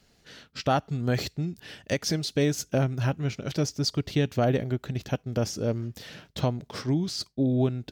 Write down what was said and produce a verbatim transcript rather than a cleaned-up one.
starten möchten. Axiom Space ähm, hatten wir schon öfters diskutiert, weil die angekündigt hatten, dass ähm, Tom Cruise und